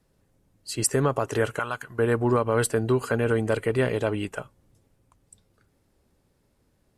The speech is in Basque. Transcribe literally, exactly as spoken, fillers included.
Sistema patriarkalak bere burua babesten du genero indarkeria erabilita.